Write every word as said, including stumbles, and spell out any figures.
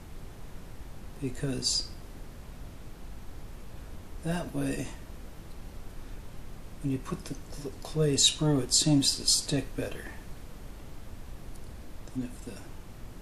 because that way when you put the clay sprue it seems to stick better than if the